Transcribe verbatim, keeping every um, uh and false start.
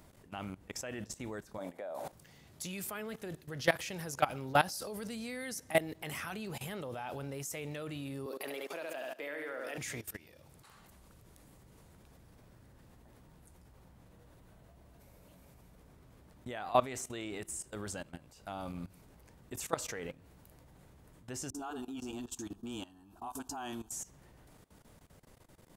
and I'm excited to see where it's going to go. Do you find like the rejection has gotten less over the years? And, and how do you handle that when they say no to you and they put up that barrier of entry for you? Yeah, obviously it's a resentment. Um, it's frustrating. This is not an easy industry to be in. And oftentimes,